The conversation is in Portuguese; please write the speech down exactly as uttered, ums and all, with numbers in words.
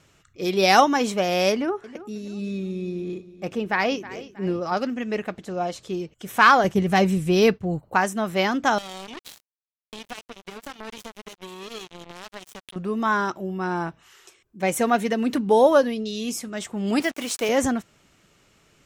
Ele é o mais velho e é quem vai, no, logo no primeiro capítulo, acho que, que fala que ele vai viver por quase noventa anos e vai perder os amores da vida dele, né? Vai ser tudo uma, uma... Vai ser uma vida muito boa no início, mas com muita tristeza no